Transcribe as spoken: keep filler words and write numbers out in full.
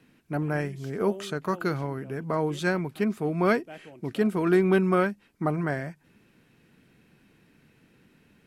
Năm nay, người Úc sẽ có cơ hội để bầu ra một chính phủ mới, một chính phủ liên minh mới, mạnh mẽ.